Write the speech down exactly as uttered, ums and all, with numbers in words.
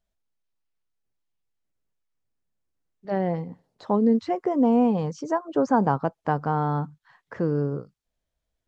네. 저는 최근에 시장 조사 나갔다가 그